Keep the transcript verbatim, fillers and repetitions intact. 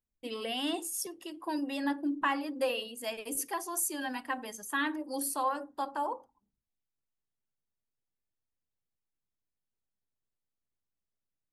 Silêncio que combina com palidez. É isso que eu associo na minha cabeça, sabe? O sol é total.